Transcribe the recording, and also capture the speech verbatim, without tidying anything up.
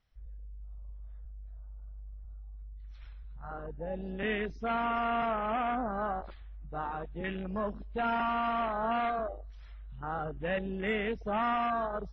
هذا اللي صار بعد المختار، هذا اللي صار